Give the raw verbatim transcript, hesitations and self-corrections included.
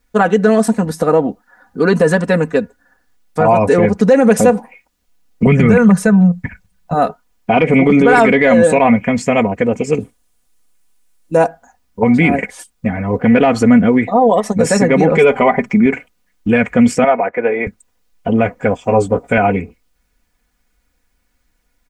بسرعه جدا، هو اصلا كان بيستغربوا، يقول لي انت ازاي بتعمل كده. اه فكنت فهمت. كنت دايما بكسبهم. كنت جولد. دايما بكسبهم. اه. عارف ان وكنت جولدبرج بلعب رجع آه، مصارعه من كام سنه بعد كده اعتزل؟ لا هو مش كبير، عارف. يعني هو كان بيلعب زمان قوي، اه هو اصلا كان بس ساعتها جابوه كبير كده اصلا. كواحد كبير، لعب كام سنه بعد كده ايه، قال لك خلاص بقى كفايه عليه.